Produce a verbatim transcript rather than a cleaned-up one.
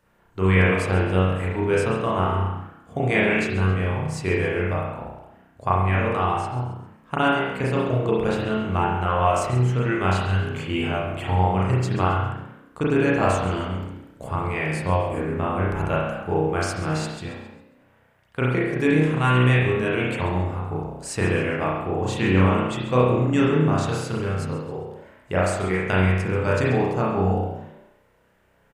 노예로 살던 애굽에서 떠나 홍해를 지나며 세례를 받고 광야로 나와서 하나님께서 공급하시는 만나와 생수를 마시는 귀한 경험을 했지만 그들의 다수는 광야에서 멸망을 받았다고 말씀하시지요. 그렇게 그들이 하나님의 은혜를 경험하고 세례를 받고 신령한 음식과 음료를 마셨으면서도 약속의 땅에 들어가지 못하고